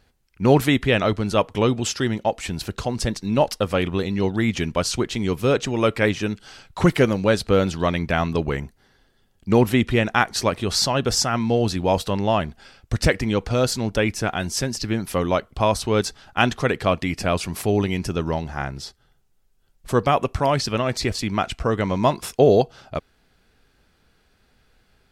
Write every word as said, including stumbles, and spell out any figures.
NordVPN opens up global streaming options for content not available in your region by switching your virtual location quicker than Wes Burns running down the wing. NordVPN acts like your cyber Sam Morsey whilst online, protecting your personal data and sensitive info like passwords and credit card details from falling into the wrong hands. For about the price of an I T F C match program a month, or a